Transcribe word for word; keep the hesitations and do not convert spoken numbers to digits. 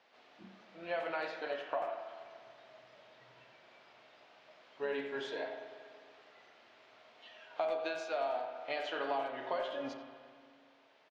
And you have a nice finished product, ready for sale. I hope this uh, answered a lot of your questions.